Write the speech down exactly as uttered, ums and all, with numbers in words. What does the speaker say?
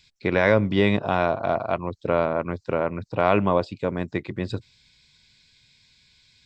que le hagan bien a, a- a nuestra, a nuestra, a nuestra alma, básicamente. ¿Qué piensas?